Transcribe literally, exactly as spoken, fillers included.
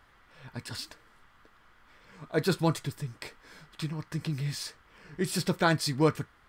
I just... I just wanted to think. Do you know what thinking is? It's just a fancy word for